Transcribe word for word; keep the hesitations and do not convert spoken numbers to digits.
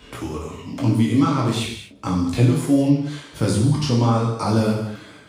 Und wie immer habe ich am Telefon versucht, schon mal alle